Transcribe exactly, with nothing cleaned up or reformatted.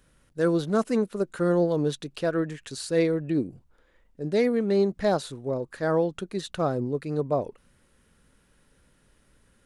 There was nothing for the colonel or Mister Kettridge to say or do, and they remained passive while Carroll took his time looking about.